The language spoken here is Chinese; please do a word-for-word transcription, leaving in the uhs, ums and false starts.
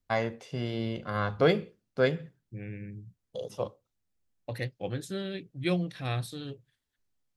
I T 啊，对对，嗯没错。，OK，我们是用它是